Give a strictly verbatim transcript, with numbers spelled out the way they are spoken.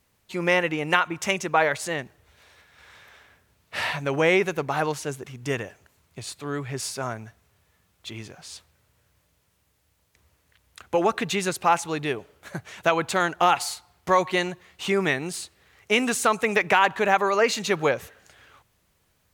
humanity and not be tainted by our sin. And the way that the Bible says that he did it is through his son, Jesus. But what could Jesus possibly do that would turn us, broken humans, into something that God could have a relationship with?